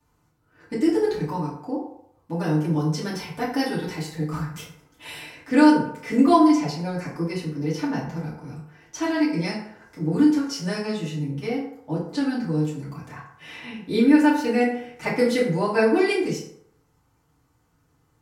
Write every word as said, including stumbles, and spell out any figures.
뜯으면 될 것 같고 뭔가 여기 먼지만 잘 닦아줘도 다시 될 것 같은 그런 근거 없는 자신감을 갖고 계신 분들이 참 많더라고요. 차라리 그냥 모른 척 지나가 주시는 게 어쩌면 도와주는 거다. 임효섭 씨는 가끔씩 무언가에 홀린 듯이